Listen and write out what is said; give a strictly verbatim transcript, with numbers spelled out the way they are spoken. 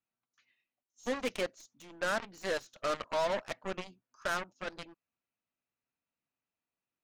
Syndicates do not exist on all equity crowdfunding